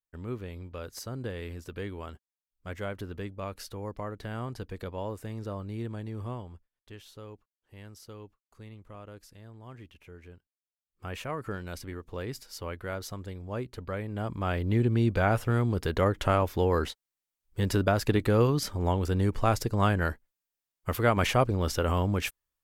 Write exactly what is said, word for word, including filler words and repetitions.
You're moving, but Sunday is the big one. My drive to the big box store part of town to pick up all the things I'll need in my new home. Dish soap, hand soap, cleaning products, and laundry detergent. My shower curtain has to be replaced, so I grabbed something white to brighten up my new-to-me bathroom with the dark tile floors. Into the basket it goes, along with a new plastic liner. I forgot my shopping list at home, which